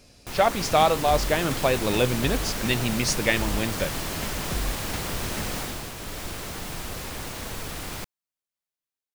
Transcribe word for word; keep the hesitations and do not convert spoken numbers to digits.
Sharpie started last game and played eleven minutes, and then he missed the game on Wednesday.